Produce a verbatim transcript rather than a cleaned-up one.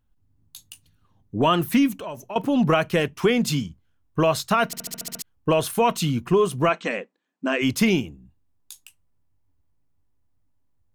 One-fifth of open bracket twenty plus thirty plus forty close bracket na eighteen.